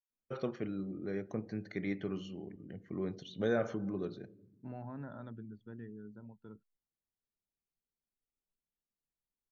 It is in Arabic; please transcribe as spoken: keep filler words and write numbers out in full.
اكتر في الكونتنت كريتورز والانفلونسرز بعيد عن الفود بلوجرز يعني. ما هو انا انا بالنسبه لي زي ما قلت لك،